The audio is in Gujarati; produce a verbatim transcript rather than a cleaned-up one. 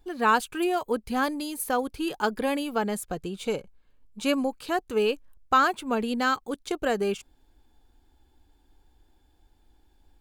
રાષ્ટ્રીય ઉદ્યાનની સૌથી અગ્રણી વનસ્પતિ છે, જે મુખ્યત્વે પાંચમઢીના ઉચ્ચપ્રદેશ